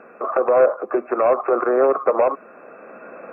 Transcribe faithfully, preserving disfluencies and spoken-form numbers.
लोकसभा के चुनाव चल रहे हैं और तमाम